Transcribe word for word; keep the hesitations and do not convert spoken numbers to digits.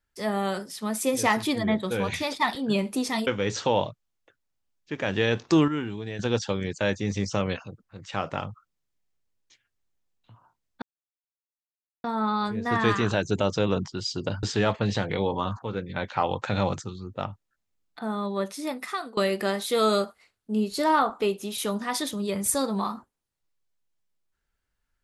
呃什么仙电视剧，侠剧的那种，什对，么天上一年，地上一，对，没错，就感觉度日如年这个成语在金星上面很很恰当。我也嗯、是最近那才知道这个冷知识的，是要分享给我吗？或者你来考我，看看我知不知道？呃，我之前看过一个，就你知道北极熊它是什么颜色的吗？